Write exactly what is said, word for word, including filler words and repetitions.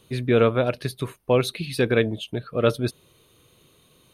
zbiorowe artystów polskich i zagranicznych oraz występów